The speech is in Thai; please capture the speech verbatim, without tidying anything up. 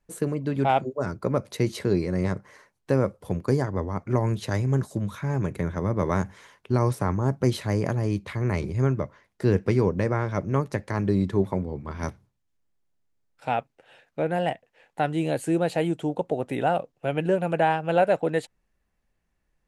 ซื้อมาดู ครับ YouTube อ่ะก็แบบเฉยๆอะไรเงี้ยครับแต่แบบผมก็อยากแบบว่าลองใช้ให้มันคุ้มค่าเหมือนกันครับว่าแบบว่าเราสามารถไปใช้อะไรทางไหนให้มันแบบเกิดประโยชน์ได้บ้างครับนอกจากการดู YouTube ของผมอะครับครับก็นั่นแหละตามจริงอ่ะซื้อมาใช้ YouTube ก็ปกติแล้วมันเป็นเรื่องธรรมดามันแล้วแต่คนจะ